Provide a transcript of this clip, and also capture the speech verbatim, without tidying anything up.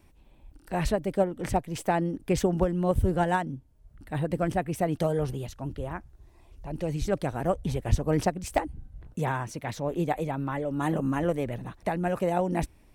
Cásate con el sacristán, que es un buen mozo y galán. Cásate con el sacristán y todos los días, con que ha. Tanto decís lo que agarró y se casó con el sacristán. Ya se casó, era, era malo, malo, malo de verdad. Tan malo que daba unas